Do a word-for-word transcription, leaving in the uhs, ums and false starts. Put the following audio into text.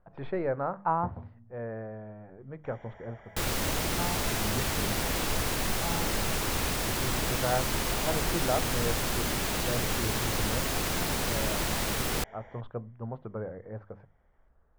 till tjejerna. Ja. Eh, mycket att de ska älska sig. Ja. Det där är det killar med att de ska de måste börja älska sig.